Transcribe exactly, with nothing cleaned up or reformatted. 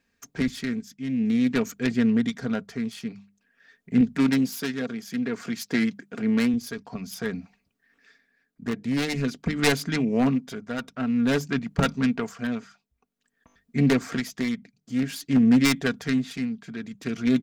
patients in need of urgent medical attention, including surgeries in the Free State, remains a concern. The D A has previously warned that unless the Department of Health in the Free State gives immediate attention to the deteriorating